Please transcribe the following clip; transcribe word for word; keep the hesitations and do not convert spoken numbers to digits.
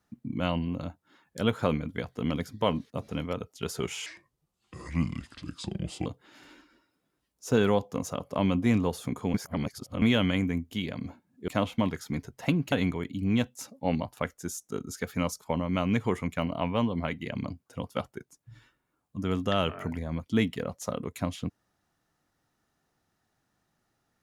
men, eller självmedveten, men liksom bara att den är väldigt resursrik liksom. Och så säger åt den så här att ah, men din lossfunktion är mer mängden gem. Kanske man liksom inte tänker ingå i inget om att faktiskt det ska finnas kvar några människor som kan använda de här gemen till något vettigt. Och det är väl där problemet ligger, att så här, då kanske